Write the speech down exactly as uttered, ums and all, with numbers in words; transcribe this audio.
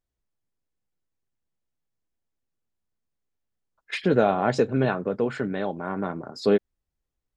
是的，而且他们两个都是没有妈妈嘛，所以。